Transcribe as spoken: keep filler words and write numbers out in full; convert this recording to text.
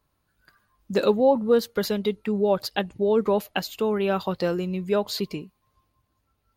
The award was presented to Watts at Waldorf Astoria Hotel in New York City.